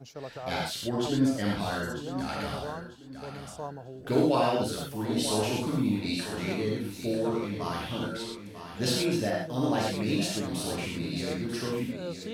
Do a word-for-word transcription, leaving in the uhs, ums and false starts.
at sportsmans empire dot com. Go Wild is a free social community created for and by hunters. This means that, unlike mainstream social media, your trophy